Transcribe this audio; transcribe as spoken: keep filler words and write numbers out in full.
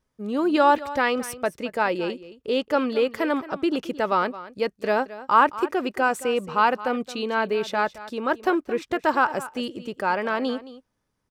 New York Times पत्रिकायै एकं लेखनम् अपि लिखितवान्, यत्र आर्थिकविकासे भारतं चीनादेशात् किमर्थं पृष्ठतः अस्ति इति कारणानि